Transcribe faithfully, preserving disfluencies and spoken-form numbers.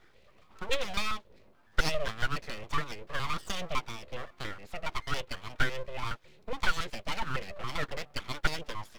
咁因為咧大麻嘅長洲元素咧，相對代表顏色咧就可以簡單啲啦。咁但係有時大家唔係嚟講咧，覺得簡單件事